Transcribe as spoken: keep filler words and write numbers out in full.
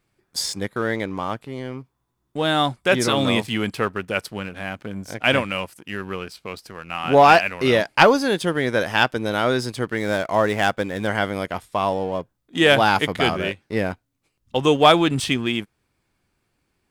snickering and mocking him. Well, that's only know. if you interpret that's when it happens. Okay. I don't know if you're really supposed to or not. Well, I, I don't know. Yeah, I wasn't interpreting that it happened then. I was interpreting that it already happened and they're having like a follow-up yeah, laugh it about could be. it. Yeah. Although, why wouldn't she leave?